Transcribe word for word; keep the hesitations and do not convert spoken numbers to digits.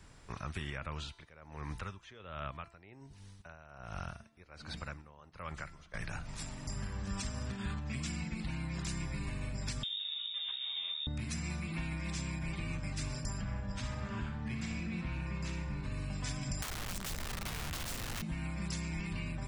En fi, ara us explicarem una traducció de Marta Nin eh, i res, que esperem no entrebancar-nos gaire.